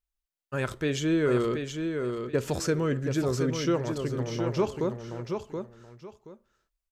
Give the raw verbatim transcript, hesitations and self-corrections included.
un R P G, euh, R P G, euh, il y a forcément eu le budget dans The Witcher, un truc dans le genre, quoi. Dans le genre, quoi.